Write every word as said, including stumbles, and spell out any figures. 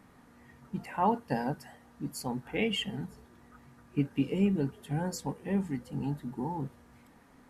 He thought that, with some patience, he'd be able to transform everything into gold.